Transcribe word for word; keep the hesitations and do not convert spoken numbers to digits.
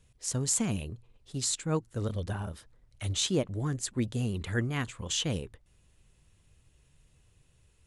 So saying, he stroked the little dove, and she at once regained her natural shape.